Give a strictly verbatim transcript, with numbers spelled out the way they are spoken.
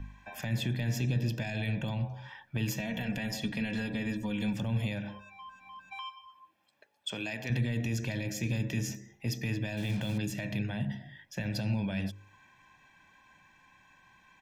Friends, you can see that this bell ringtone will set, and friends, you can adjust guys this volume from here. So like that guys, this Galaxy guys, this space bell ringtone will set in my Samsung mobile.